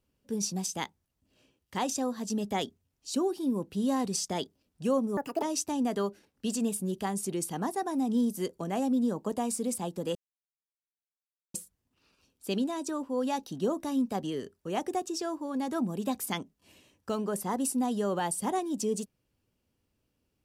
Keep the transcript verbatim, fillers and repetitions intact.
分しました。会社を始めたい、商品を ピーアール したい、業務を拡大したいなど、ビジネスに関する様々なニーズ、お悩みにお答えするサイトです。セミナー情報や起業家インタビュー、お役立ち情報など盛りだくさん。今後サービス内容はさらに充実。